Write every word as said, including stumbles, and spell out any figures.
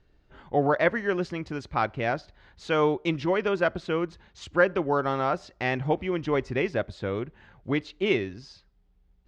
or wherever you're listening to this podcast. So enjoy those episodes, spread the word on us, and hope you enjoy today's episode, which is